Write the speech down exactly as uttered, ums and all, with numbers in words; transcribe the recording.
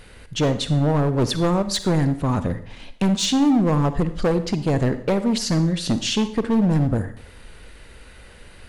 Judge Moore was Rob's grandfather, and she and Rob had played together every summer since she could remember.